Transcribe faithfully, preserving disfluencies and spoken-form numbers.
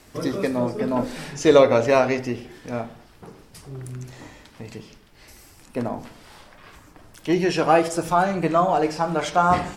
Richtig, genau, genau. Seleukos, ja, richtig. Ja. Richtig. Genau. Griechische Reich zerfallen, genau, Alexander starb.